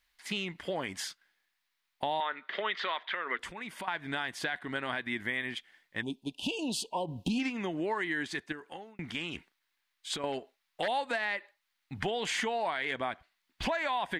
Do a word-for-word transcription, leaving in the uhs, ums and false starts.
fifteen points on points off turnover. twenty-five to nine, Sacramento had the advantage. And the, the Kings are beating the Warriors at their own game. So all that bullshoy about playoff